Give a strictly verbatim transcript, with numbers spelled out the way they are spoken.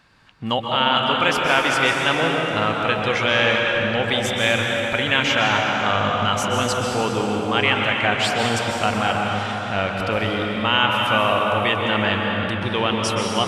No a dobré správy z Vietnamu, pretože nový zber prináša na slovenskú pôdu Marian Takáč, slovenský farmár, ktorý má v, vo Vietname vybudovanú svoju